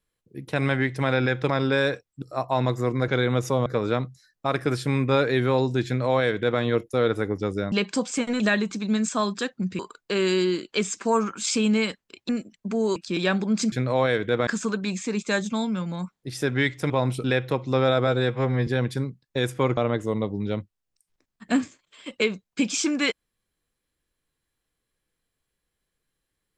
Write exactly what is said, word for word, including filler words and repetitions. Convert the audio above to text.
Kendime büyük ihtimalle laptop halde almak zorunda kalırım ve sonra kalacağım. Arkadaşımın da evi olduğu için o evde, ben yurtta, öyle takılacağız yani. Laptop seni ilerletebilmeni sağlayacak mı peki? Ee, e-spor şeyini in- bu ki yani bunun için için o evde ben kasalı bilgisayar ihtiyacın olmuyor mu? işte büyük ihtimal almış laptopla beraber yapamayacağım için e-spor vermek zorunda bulunacağım. E, peki şimdi